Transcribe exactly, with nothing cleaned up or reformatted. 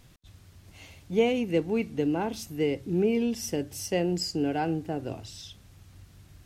Llei de vuit de març de mil set-cents noranta-dos.